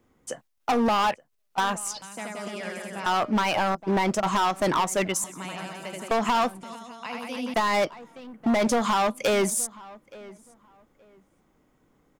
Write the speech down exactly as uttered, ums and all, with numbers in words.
a lot last several years about my own mental health and also just my own physical health. I think that mental health is